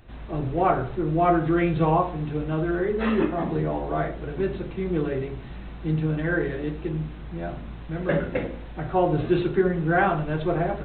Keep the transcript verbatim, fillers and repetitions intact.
of water. If the water drains off into another area, then you're probably all right. But if it's accumulating into an area, it can, yeah. Remember, I called this disappearing ground, and that's what happened.